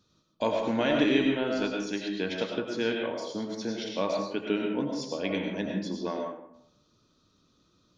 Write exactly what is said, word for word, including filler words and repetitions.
Auf Gemeindeebene setzt sich der Stadtbezirk aus fünfzehn Straßenvierteln und zwei Gemeinden zusammen.